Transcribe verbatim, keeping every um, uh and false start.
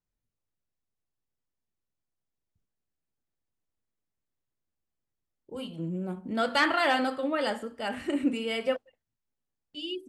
Uy, no, no tan raro, no como el azúcar, diría yo. Sí,